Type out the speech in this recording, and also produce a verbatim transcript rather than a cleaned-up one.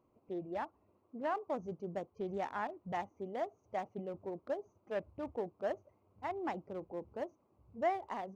bacteria. Gram-positive bacteria are Bacillus, Staphylococcus, Streptococcus and Micrococcus, whereas